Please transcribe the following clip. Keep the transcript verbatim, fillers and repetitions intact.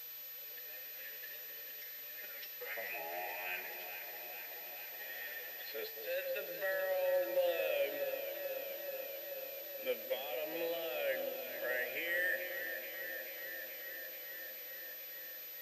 Just hit the barrel lug, the bottom lug right here.